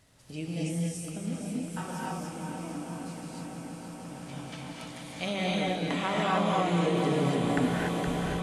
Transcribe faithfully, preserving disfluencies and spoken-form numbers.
You miss and how long